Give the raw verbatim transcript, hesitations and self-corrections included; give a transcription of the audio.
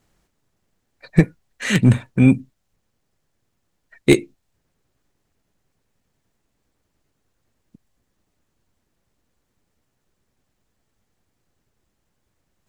न, न, ए-